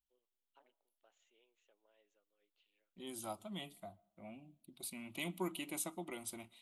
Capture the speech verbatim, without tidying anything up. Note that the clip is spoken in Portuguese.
Ai, com paciência mais à noite já. Exatamente, cara. Então, tipo assim, não tem um porquê ter essa cobrança, né?